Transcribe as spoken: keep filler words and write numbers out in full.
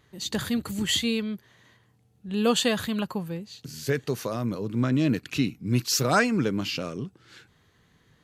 שטחים כבושים לא שייכים לכובש. זה תופעה מאוד מעניינת, כי מצרים למשל,